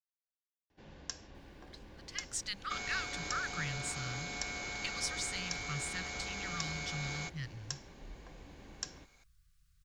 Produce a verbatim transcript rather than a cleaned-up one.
The text did not go to her grandson. It was received by seventeen-year-old Jamal Hinton.